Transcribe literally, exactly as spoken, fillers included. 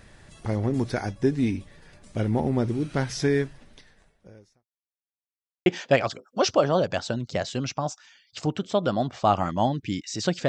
پیام‌های متعددی برای ما اومده بود. بحث En tout cas, moi, je suis pas le genre de personne qui assume. Je pense qu'il faut toutes sortes de monde pour faire un monde. Puis c'est ça qui fait